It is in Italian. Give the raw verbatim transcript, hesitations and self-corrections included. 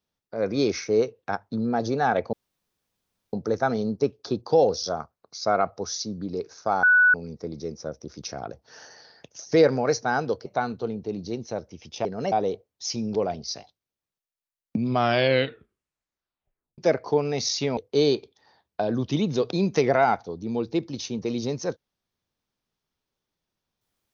riesce a immaginare com- completamente che cosa sarà possibile fare con un'intelligenza artificiale. Fermo restando che tanto l'intelligenza artificiale non è tale singola in sé, ma è interconnessione e uh, l'utilizzo integrato di molteplici intelligenze artificiali